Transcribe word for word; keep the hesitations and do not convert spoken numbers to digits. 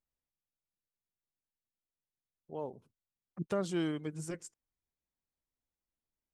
Wow. Pourtant, je me disais que